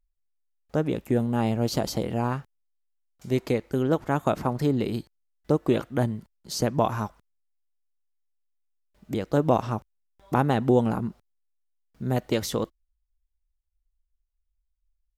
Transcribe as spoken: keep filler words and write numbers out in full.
Tôi biết chuyện này rồi sẽ xảy ra. Vì kể từ lúc ra khỏi phòng thi lý, tôi quyết định sẽ bỏ học. Biết tôi bỏ học, ba mẹ buồn lắm. Mẹ tiếc suốt.